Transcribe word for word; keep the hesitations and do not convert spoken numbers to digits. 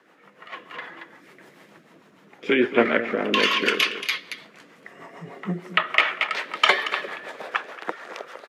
So you just put them extra on to make sure.